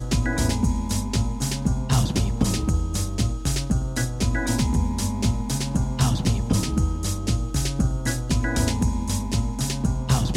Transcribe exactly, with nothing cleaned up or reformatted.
House